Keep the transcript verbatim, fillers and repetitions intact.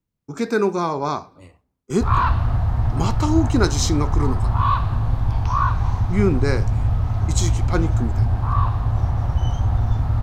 受け手の側は「えっ?」また大きな地震が来るのかと言うんで一時期パニックみたいな。